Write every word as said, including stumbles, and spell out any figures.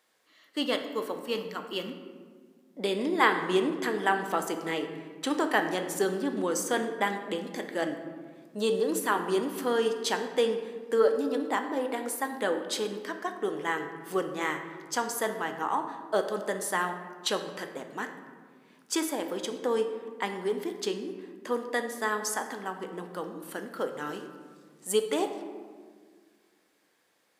Ghi nhận của phóng viên Ngọc Yến. Đến làng Miến Thăng Long vào dịp này, chúng tôi cảm nhận dường như mùa xuân đang đến thật gần. Nhìn những sào miến phơi trắng tinh tựa như những đám mây đang giăng đầu trên khắp các đường làng, vườn nhà, trong sân ngoài ngõ ở thôn Tân Giao trông thật đẹp mắt. Chia sẻ với chúng tôi, anh Nguyễn Viết Chính, thôn Tân Giao, xã Thăng Long, huyện Nông Cống phấn khởi nói: dịp Tết